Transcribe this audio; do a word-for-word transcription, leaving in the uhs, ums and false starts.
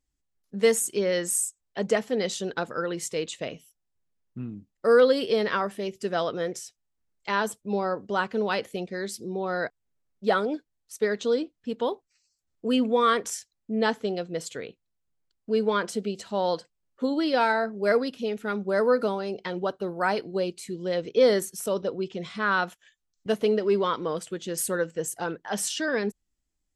this is a definition of early stage faith. Hmm. Early in our faith development, as more black and white thinkers, more young spiritually people, we want nothing of mystery. We want to be told who we are, where we came from, where we're going, and what the right way to live is, so that we can have the thing that we want most, which is sort of this um, assurance